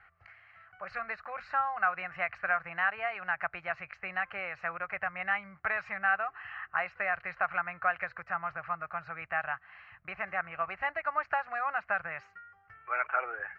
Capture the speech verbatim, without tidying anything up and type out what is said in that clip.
Pues un discurso, una audiencia extraordinaria y una Capilla Sixtina que seguro que también ha impresionado a este artista flamenco al que escuchamos de fondo con su guitarra. Vicente Amigo. Vicente, ¿cómo estás? Muy buenas tardes. Buenas tardes.